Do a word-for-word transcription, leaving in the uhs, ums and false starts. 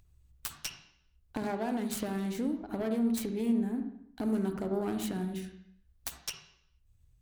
Aha baana nshanju abari omu kibiina hamwe na kaba ow'enshanju.